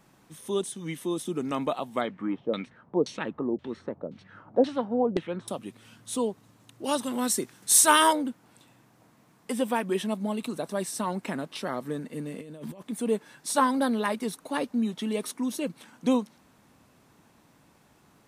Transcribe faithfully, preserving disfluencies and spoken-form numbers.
First refers to the number of vibrations per cycle or per second. That is a whole different subject. So, what I was going to want to say, sound is a vibration of molecules. That's why sound cannot travel in, in, a, in a vacuum. So, the sound and light is quite mutually exclusive. The